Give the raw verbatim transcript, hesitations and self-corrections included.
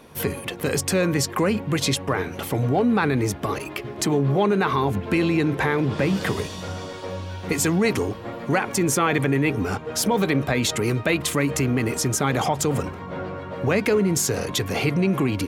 Food that has turned this great British brand from one man and his bike to a one and a half billion pound bakery. It's a riddle wrapped inside of an enigma, smothered in pastry and baked for eighteen minutes inside a hot oven. We're going in search of the hidden ingredient